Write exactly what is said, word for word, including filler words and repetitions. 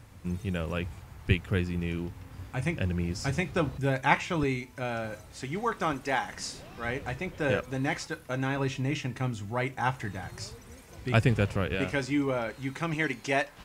you know, like big crazy new I think enemies. I think the the actually uh, so you worked on Dax, right? I think the yep. the next Annihilation Nation comes right after Dax. Be I think that's right. Yeah. Because you uh, you come here to get